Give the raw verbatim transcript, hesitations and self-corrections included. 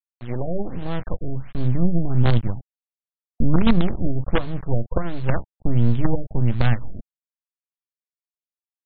Julai mwaka elfu mbili na moja. Mimi nilikuwa mtu wa kwanza kuingia kwenye basi.